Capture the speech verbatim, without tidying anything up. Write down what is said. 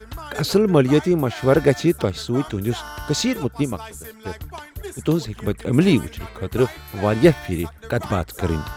اصل مٲلیٲتی مشورٕ گژھِ تۄہہِ سۭتۍ تُہنٛدِس کثیر مدتی مقصدس پٮ۪ٹھ تہٕ تُہنٛز حکمت عملی وٕچھنہٕ خٲطرٕ واریاہ پھِرِ کتھ باتھ کرٕنۍ۔